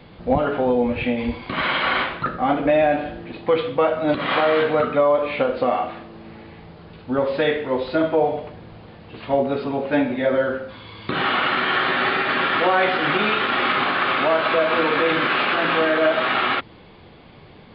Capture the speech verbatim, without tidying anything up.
Wonderful little machine. On demand, just push the button and the pliers let go, it shuts off. Real safe, real simple. Just hold this little thing together. Apply some heat. Watch that little baby shrink right up.